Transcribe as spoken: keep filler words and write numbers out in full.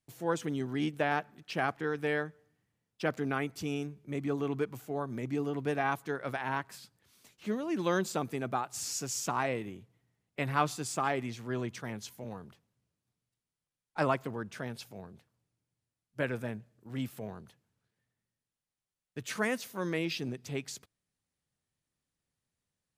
for us when you read that chapter there, chapter nineteen, maybe a little bit before, maybe a little bit after of Acts. You can really learn something about society and how society's really transformed. I like the word transformed better than reformed. The transformation that takes place